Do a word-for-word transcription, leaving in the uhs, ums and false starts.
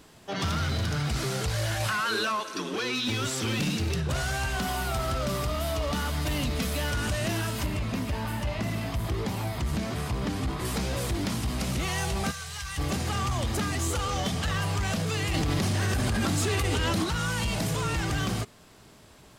I love the way you swing. Whoa, I think you got it. In my life with all tight soul, everything, everything. I like fire.